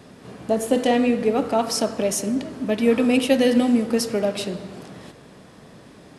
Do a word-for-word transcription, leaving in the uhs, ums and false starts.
That's the time you give a cough suppressant, but you have to make sure there is no mucus production.